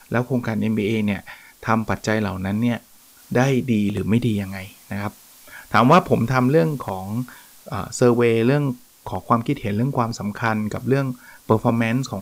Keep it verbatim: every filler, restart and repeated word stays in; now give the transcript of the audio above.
แล้วโครงการ เอ็ม บี เอ เนี่ยทำปัจจัยเหล่านั้นเนี่ยได้ดีหรือไม่ดียังไงนะครับถามว่าผมทำเรื่องของเอ่อเซอร์เวย์เรื่องขอความคิดเห็นเรื่องความสำคัญกับเรื่อง performance ของ